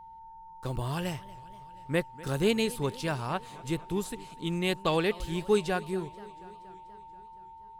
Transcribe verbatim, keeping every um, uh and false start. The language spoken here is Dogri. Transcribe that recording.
कमाल ऐ ! में कदें नेईं सोचेआ हा जे तुस इन्ने तौले ठीक होई जाह्‌गेओ।